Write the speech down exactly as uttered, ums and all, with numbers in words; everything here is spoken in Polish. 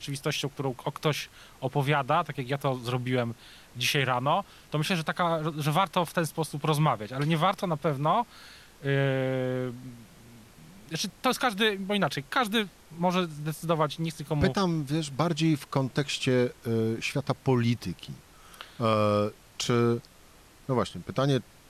rzeczywistością, którą ktoś opowiada, tak jak ja to zrobiłem dzisiaj rano, to myślę, że, taka, że warto w ten sposób rozmawiać, ale nie warto na pewno, yy, znaczy to jest każdy, bo inaczej, każdy może zdecydować, nie chcę komu... Pytam, wiesz, bardziej w kontekście y, świata polityki. E, czy, no właśnie, pytanie